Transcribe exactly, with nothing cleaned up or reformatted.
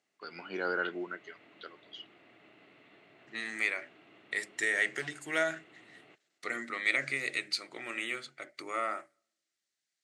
podemos ir a ver alguna que nos guste a los dos. Mira, este, hay películas, por ejemplo, mira que Son como niños actúa